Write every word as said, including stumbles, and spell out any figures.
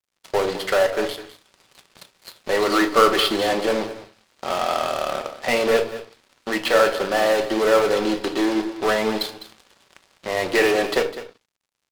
for these tractors. They would refurbish the engine, uh, paint it, recharge the mag, do whatever they need to do, rings, and get it in tip-tip